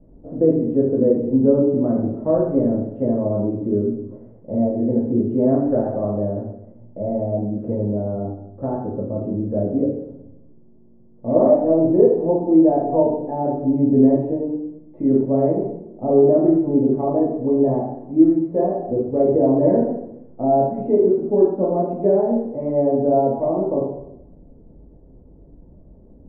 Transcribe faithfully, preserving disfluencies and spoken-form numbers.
The basic gist of it, you can go to my Guitar Jams channel on YouTube, and you're going to see a jam track on there, and you can uh, practice a bunch of these ideas. Alright, that was it. Hopefully that helps add some new dimension to your playing. Uh, remember, you can leave a comment to win that theory set that's right down there. I uh, appreciate the support so much, you guys, and I uh, promise I'll